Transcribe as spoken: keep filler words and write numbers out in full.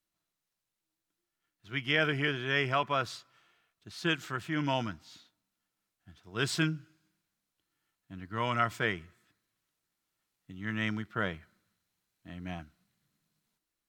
As we gather here today, help us to sit for a few moments and to listen and to grow in our faith. In your name we pray. Amen.